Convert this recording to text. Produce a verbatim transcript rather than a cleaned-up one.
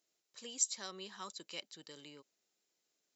Please tell me how to get to The Leo.